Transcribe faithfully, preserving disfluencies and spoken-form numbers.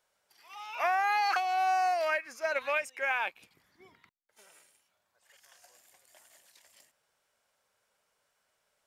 Oh! I just had a voice crack.